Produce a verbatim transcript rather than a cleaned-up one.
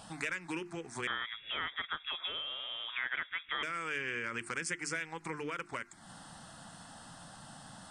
un gran grupo fue a diferencia quizás en otros lugares, pues